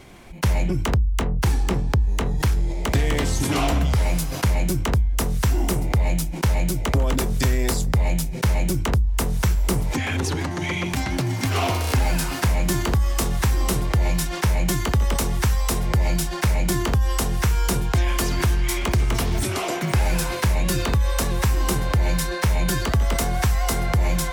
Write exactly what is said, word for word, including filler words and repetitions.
Dance with me. Wanna dance? Dance with me.